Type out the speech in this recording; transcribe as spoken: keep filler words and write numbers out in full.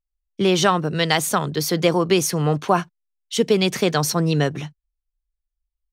Les jambes menaçant de se dérober sous mon poids, je pénétrai dans son immeuble.